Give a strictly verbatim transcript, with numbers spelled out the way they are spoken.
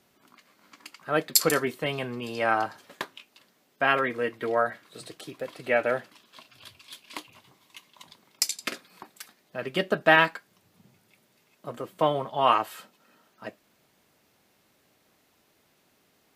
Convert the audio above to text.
I like to put everything in the uh, battery lid door just to keep it together. Now to get the back of the phone off, I